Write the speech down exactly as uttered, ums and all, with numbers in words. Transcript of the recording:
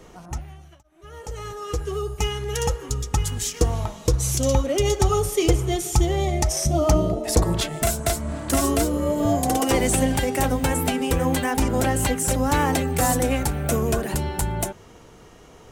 Sobredosis de sexo. Escuche. Tú eres el pecado más divino, una víbora sexual en calentura.